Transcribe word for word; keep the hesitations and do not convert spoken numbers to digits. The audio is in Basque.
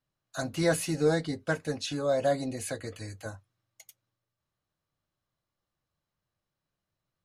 Antiazidoek hipertentsioa eragin dezakete eta.